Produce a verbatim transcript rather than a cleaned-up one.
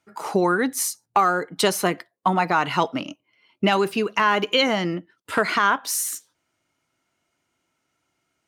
chords are just like, oh my God, help me. Now, if you add in perhaps